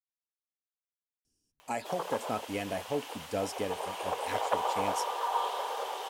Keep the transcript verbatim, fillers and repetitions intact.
I hope that's not the end. I hope he does get an actual chance